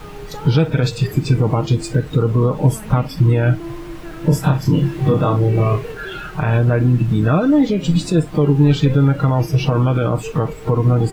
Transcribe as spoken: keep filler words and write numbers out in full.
że treści chcecie zobaczyć, te, które były ostatnie, ostatnie dodane na, na LinkedIna. No i rzeczywiście jest to również jedyny kanał social media, na przykład w porównaniu z